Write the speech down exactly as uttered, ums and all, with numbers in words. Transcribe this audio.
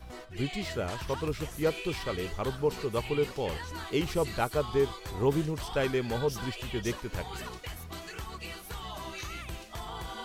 ব্রিটিশরা সতেরোশো তিয়াত্তর সালে ভারতবর্ষ দখলের পর এইসব ডাকাতদের রবিনহুড স্টাইলে মহৎ দৃষ্টিতে দেখতে থাকে।